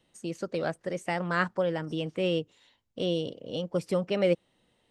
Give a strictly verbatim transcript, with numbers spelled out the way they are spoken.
si eso te va a estresar más por el ambiente eh, en cuestión que me